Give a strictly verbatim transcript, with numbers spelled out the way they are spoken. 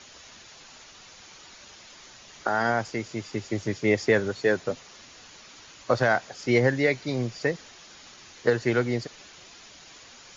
Ah, sí, sí, sí, sí, sí, sí, es cierto, es cierto. O sea, si es el día quince del siglo quince,